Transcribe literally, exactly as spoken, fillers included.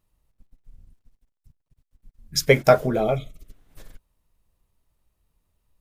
Espectacular.